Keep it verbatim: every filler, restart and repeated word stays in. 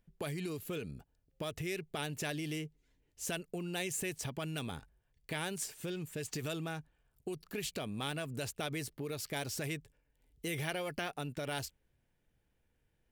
पहिलो फिल्म पथेर पाञ्चालीले सन् उन्नाइस सय छपन्नमा कान्स फिल्म फेस्टिभलमा उत्कृष्ट मानव दस्तावेज पुरस्कारसहित एघारवटा अन्तर्राष्ट्रिय